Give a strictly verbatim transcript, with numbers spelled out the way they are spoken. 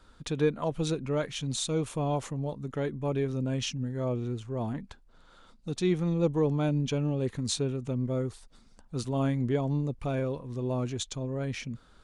in opposite directions so far from what the great body of the nation regarded as right, that even liberal men generally considered them both as lying beyond the pale of the largest toleration.